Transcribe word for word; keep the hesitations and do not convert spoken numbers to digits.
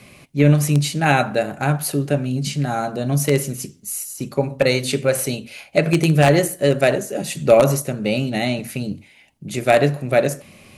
E eu não senti nada, absolutamente nada. Eu não sei assim se, se comprei, tipo assim. É porque tem várias, eh, várias, acho, doses também, né? Enfim, de várias, com várias.